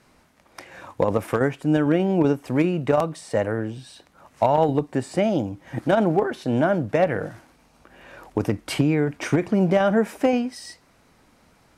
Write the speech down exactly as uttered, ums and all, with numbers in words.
Well, the first in the ring were the three dog setters. All looked the same, none worse and none better. With a tear trickling down her face,